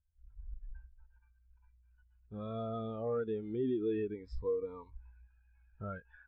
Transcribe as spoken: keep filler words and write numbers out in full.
Uh, already immediately hitting slowdown. Alright.